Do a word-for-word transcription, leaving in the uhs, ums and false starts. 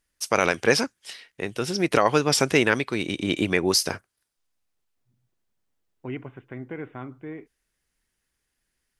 para la empresa. Entonces mi trabajo es bastante dinámico y, y- y me gusta. Oye, pues está interesante.